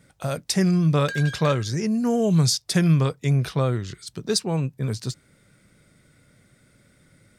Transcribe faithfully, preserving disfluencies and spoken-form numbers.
uh, timber enclosures, enormous timber enclosures. But this one, you know, is just